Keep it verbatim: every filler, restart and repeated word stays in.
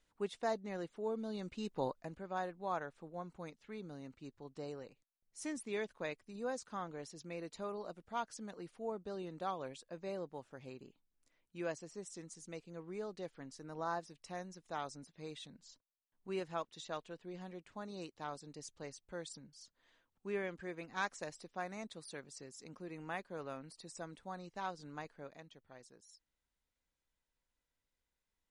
which fed nearly four million people and provided water for one point three million people daily. Since the earthquake, the U S Congress has made a total of approximately four billion dollars available for Haiti. U S assistance is making a real difference in the lives of tens of thousands of Haitians. We have helped to shelter three hundred twenty-eight thousand displaced persons. We are improving access to financial services, including microloans to some twenty thousand micro-enterprises.